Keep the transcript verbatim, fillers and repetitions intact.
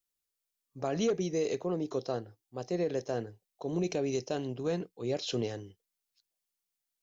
Baliabide ekonomikotan, materialetan, komunikabideetan duen oihartzunean.